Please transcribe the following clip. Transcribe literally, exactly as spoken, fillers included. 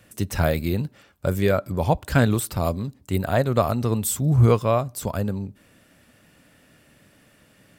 Detail gehen, weil wir überhaupt keine Lust haben, den ein oder anderen Zuhörer zu einem